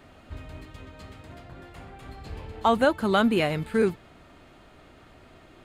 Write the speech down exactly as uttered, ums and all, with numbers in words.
Although Colombia improved